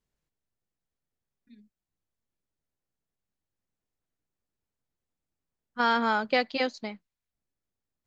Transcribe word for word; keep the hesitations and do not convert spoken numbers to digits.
हम्म। हाँ हाँ, क्या किया उसने?